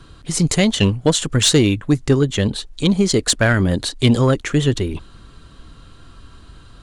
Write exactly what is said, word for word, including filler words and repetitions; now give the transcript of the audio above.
His intention was to proceed with diligence in his experiments in electricity.